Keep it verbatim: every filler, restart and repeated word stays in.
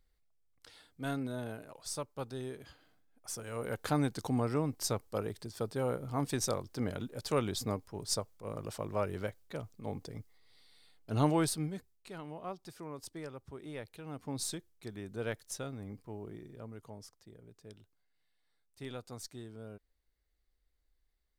Men ja, Zappa, det, alltså jag, jag kan inte komma runt Zappa riktigt för att jag, han finns alltid med. Jag tror jag lyssnar på Zappa i alla fall varje vecka någonting. Men han var ju så mycket, han var alltid från att spela på ekrarna på en cykel i direktsändning på i amerikansk tv till, till att han skriver